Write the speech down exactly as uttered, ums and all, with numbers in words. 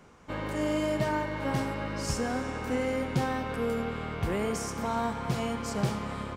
Something I could rest my hands on.